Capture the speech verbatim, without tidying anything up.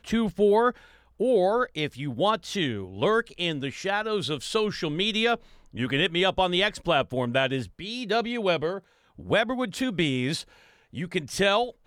two four. Or if you want to lurk in the shadows of social media, you can hit me up on the X platform. That is B W Weber, Weber with two B's. You can tell